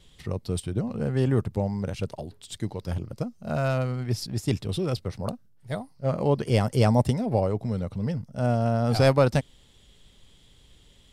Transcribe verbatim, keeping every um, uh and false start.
til studio. Vi lurte på om rett og slett alt skulle gå til helvete. Vi, vi stilte jo også det spørsmålet. Ja. Og en, en av tingene var jo kommuneøkonomien. Ja. Så jeg bare tenkte